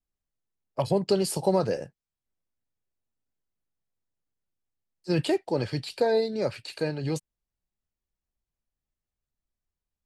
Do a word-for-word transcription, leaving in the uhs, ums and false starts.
あ、本当にそこまで？でも結構ね、吹き替えには吹き替えの良